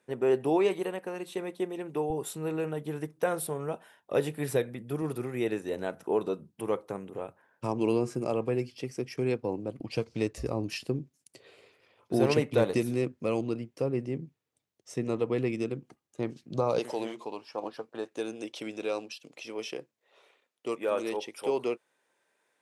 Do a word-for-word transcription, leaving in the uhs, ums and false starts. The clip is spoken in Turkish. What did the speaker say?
Hani böyle doğuya girene kadar hiç yemek yemeyelim. Doğu sınırlarına girdikten sonra acıkırsak bir durur durur yeriz yani artık orada duraktan durağa. Tamamdır, o zaman senin arabayla gideceksek şöyle yapalım. Ben uçak bileti almıştım. O Sen onu uçak iptal et. biletlerini ben onları iptal edeyim. Senin arabayla gidelim. Hem daha Hı hı. ekonomik olur. Şu an uçak biletlerini de iki bin liraya almıştım kişi başı. dört bin Ya liraya çok çekti. O çok.